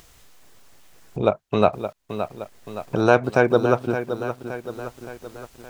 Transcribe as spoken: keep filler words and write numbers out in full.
لا لا لا لا لا لا اللاعب بتاعك ده بيلعب في